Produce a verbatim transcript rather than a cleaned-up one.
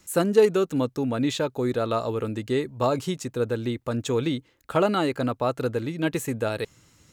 ಸಂಜಯ್ ದತ್ ಮತ್ತು ಮನೀಷಾ ಕೊಯಿರಾಲಾ ಅವರೊಂದಿಗೆ ಬಾಘಿ ಚಿತ್ರದಲ್ಲಿ ಪಂಚೋಲಿ ಖಳನಾಯಕನ ಪಾತ್ರದಲ್ಲಿ ನಟಿಸಿದ್ದಾರೆ.